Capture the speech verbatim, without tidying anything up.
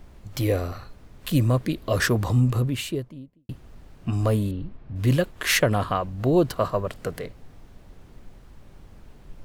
अद्य किमपि अशुभं भविष्यतीति मयि विलक्षणः बोधः वर्तते।